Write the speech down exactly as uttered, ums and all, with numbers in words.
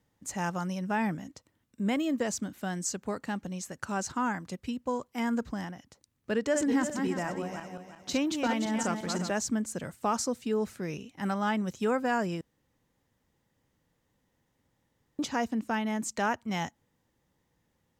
have on the environment. Many investment funds support companies that cause harm to people and the planet. But it doesn't have to be that way. Change Finance offers investments that are fossil fuel free and align with your values. change dash finance dot net